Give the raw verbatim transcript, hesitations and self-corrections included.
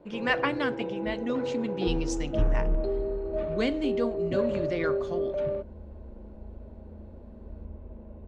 Thinking that, I'm not thinking that, no human being is thinking that. When they don't know you, they are cold.